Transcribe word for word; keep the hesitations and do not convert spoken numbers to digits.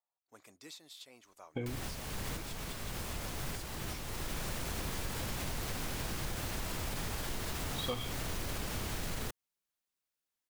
When conditions change without notice, صح.